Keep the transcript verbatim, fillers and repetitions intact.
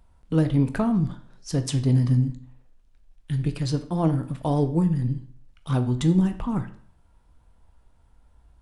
"Let him come," said Sir Dinadan, "and because of honour of all women I will do my part."